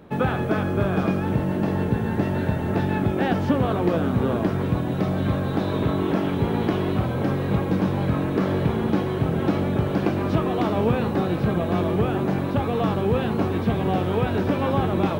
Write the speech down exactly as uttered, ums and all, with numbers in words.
Bam, bam, bam. E solo la window. Took a lot of wind, but it took a lot of wind. Took a lot of wind, but it took a lot of wind. It took a lot of out.